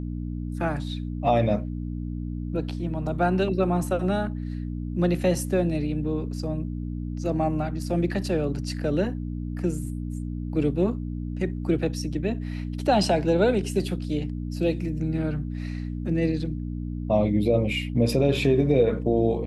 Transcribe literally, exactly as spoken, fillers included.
Var. Aynen. Bakayım ona. Ben de o zaman sana Manifest'i önereyim, bu son zamanlar. Bir son birkaç ay oldu çıkalı. Kız grubu. Hep grup hepsi gibi. İki tane şarkıları var ve ikisi de çok iyi. Sürekli dinliyorum. Öneririm. Aa, güzelmiş. Mesela şeyde de bu